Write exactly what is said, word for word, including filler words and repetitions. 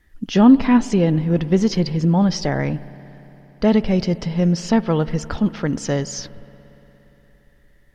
John Cassian, who had visited his monastery, dedicated to him several of his conferences.